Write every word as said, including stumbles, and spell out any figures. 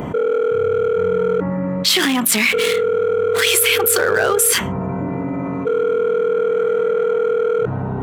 She'll answer. Please answer, Rose.